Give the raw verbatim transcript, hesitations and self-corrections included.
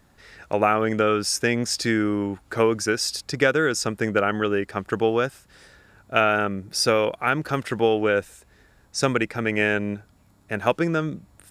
Allowing those things to coexist together is something that I'm really comfortable with. Um, so I'm comfortable with somebody coming in and helping them